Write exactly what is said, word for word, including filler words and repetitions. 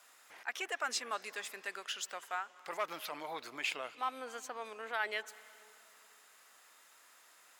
A kiedy pan się modli do świętego Krzysztofa? Prowadząc samochód w myślach. Mamy ze sobą różaniec.